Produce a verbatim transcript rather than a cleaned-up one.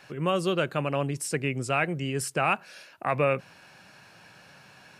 Immer so, da kann man auch nichts dagegen sagen, die ist da, aber